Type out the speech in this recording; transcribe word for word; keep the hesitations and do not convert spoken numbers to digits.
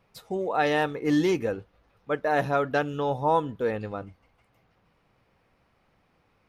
Who I am illegal, but I have done no harm to anyone.